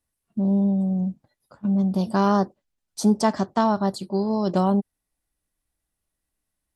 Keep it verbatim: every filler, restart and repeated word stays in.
음, 그러면 내가 진짜 갔다 와가지고 너한테